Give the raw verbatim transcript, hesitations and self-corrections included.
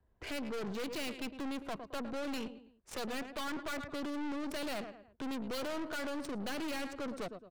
हे गरजेचें की तुमी फक्त बोली सगळें तोंडपाठ करून न्हू जाल्यार तुमी बरोवन काडून सुद्दां रियाज करचो.